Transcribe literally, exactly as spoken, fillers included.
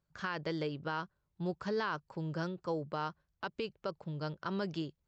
ꯃꯈꯥꯗ ꯂꯩꯕ ꯃꯨꯈꯂꯥ ꯈꯨꯡꯒꯪ ꯀꯧꯕ ꯑꯄꯤꯛꯄ ꯈꯨꯡꯒꯪ ꯑꯃꯒꯤ